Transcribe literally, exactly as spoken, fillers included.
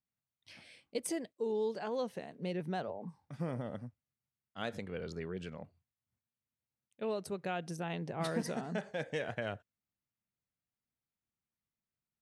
It's an old elephant made of metal. I think of it as the original. Well, it's what God designed ours on. yeah, yeah.